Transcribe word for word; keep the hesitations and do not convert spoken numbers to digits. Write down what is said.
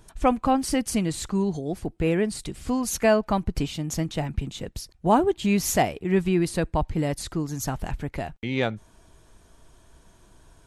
From concerts in a school hall for parents to full-scale competitions and championships. Why would you say review is so popular at schools in South Africa? Ian.